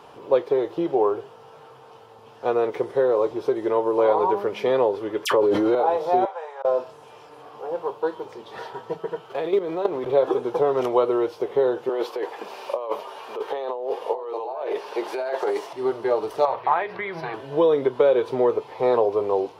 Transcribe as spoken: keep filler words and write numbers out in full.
like take a keyboard and then compare it. Like you said, you can overlay um, on the different channels. We could probably do that. I have see. a, uh, I have a frequency generator. And even then, we'd have to determine whether it's the characteristic of the panel or the light. Exactly. You wouldn't be able to tell. I'd be willing to bet it's more the panel than the